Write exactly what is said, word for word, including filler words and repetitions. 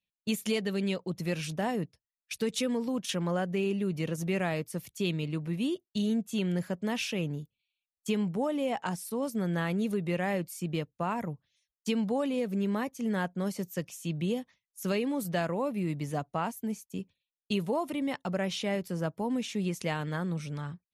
Исследования утверждают, что чем лучше молодые люди разбираются в теме любви и интимных отношений, тем более осознанно они выбирают себе пару, тем более внимательно относятся к себе, своему здоровью и безопасности и вовремя обращаются за помощью, если она нужна.